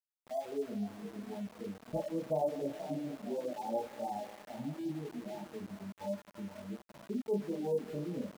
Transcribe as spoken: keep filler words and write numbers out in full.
What regardless things were outside, immediately after the people to work for me.